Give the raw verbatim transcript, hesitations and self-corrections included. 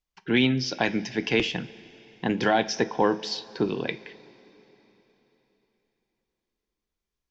Green's identification and drags the corpse to the lake.